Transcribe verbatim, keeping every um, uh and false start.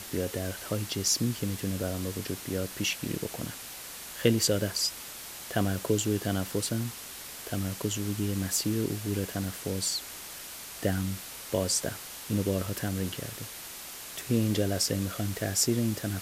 یا دردهای جسمی که میتونه برام به وجود بیاد پیشگیری بکنم. خیلی ساده است. تمرکز روی تنفسم، تمرکز روی مسیر عبور تنفس، دم، بازدم. اینو بارها تمرین کردیم. توی این جلسه میخوایم تأثیر این تنفس